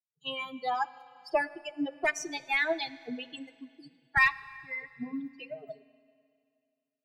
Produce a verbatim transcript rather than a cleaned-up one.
and uh, start to getting the pressing it down and, and making the complete crack here momentarily.